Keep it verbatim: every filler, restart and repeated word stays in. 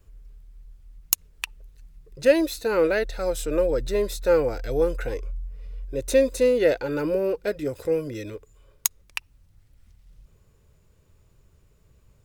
Jamestown Lighthouse no wɔ Jamestown a ɛwɔ Nkran. Ne tenten yɛ anammɔn aduɔkron mmienu.